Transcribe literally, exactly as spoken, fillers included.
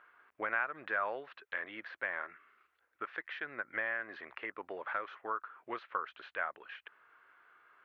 When Adam delved and Eve span, the fiction that man is incapable of housework was first established.